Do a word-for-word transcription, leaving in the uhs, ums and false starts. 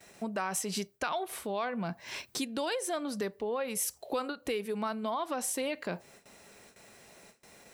mudasse de tal forma que dois anos depois, quando teve uma nova seca,